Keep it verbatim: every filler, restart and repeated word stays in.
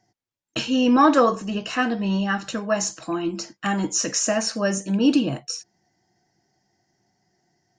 He modeled the academy after West Point, and its success was immediate.